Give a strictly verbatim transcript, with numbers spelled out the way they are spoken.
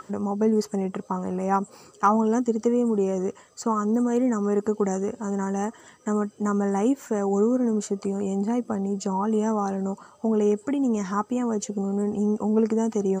Mobile use பண்ணிகிட்டு இருப்பாங்க இல்லையா, அவங்களெலாம் திருத்தவே முடியாது. ஸோ அந்த மாதிரி நம்ம இருக்கக்கூடாது. அதனால் நம்ம நம்ம லைஃப்பை ஒரு ஒரு நிமிஷத்தையும் என்ஜாய் பண்ணி ஜாலியாக வாழணும். உங்களை எப்படி நீங்கள் ஹாப்பியாக வச்சுக்கணுன்னு நீ உங்களுக்கு தான் தெரியும்.